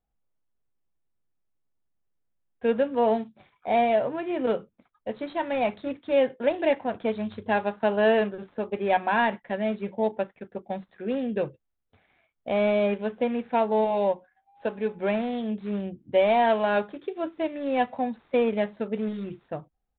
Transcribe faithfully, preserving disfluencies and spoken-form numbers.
Tudo bom? É, ô Murilo, eu te chamei aqui porque lembra quan- que a gente estava falando sobre a marca, né, de roupas que eu estou construindo? É, e você me falou sobre o branding dela. O que que você me aconselha sobre isso?